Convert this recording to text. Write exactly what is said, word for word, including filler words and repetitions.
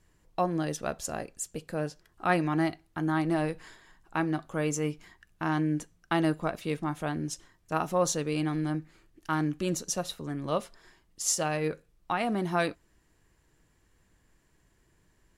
on those websites, because I'm on it and I know I'm not crazy, and I know quite a few of my friends that have also been on them and been successful in love. So I am in hope